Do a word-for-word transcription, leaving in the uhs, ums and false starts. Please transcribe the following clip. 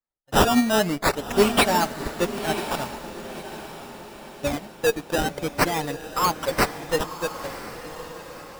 The film managed to free travel fifty other times. Then, they began to examine objects in this equipment.